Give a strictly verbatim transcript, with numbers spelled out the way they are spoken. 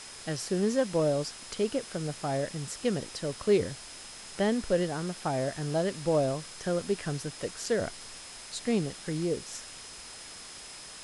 As soon as it boils, take it from the fire and skim it till clear. Then put it on the fire and let it boil till it becomes a thick syrup. Strain it for use.